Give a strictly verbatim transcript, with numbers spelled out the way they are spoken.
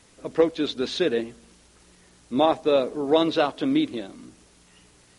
approaches the city, Martha runs out to meet him.